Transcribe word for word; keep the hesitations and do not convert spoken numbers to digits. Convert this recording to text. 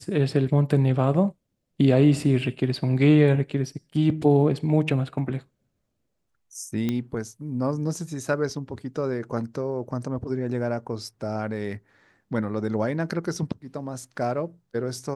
es el Monte Nevado y ahí sí requieres un guía, requieres equipo, es mucho más complejo. Sí, pues no, no sé si sabes un poquito de cuánto, cuánto me podría llegar a costar. Eh, bueno, lo del Huayna creo que es un poquito más caro, pero esto